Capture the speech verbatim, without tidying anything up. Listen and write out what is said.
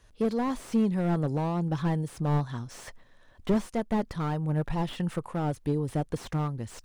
He had last seen her on the lawn behind the small house, just at that time when her passion for Crosbie was at the strongest.